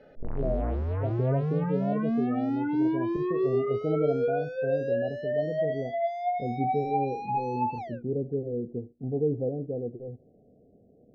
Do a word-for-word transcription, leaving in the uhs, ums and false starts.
La cantidad de la ciencia de arte que ya no se reconoce, eso lo que comentaba fue que más resaltando por la, el tipo de, de infraestructura que, que es un poco diferente a lo que es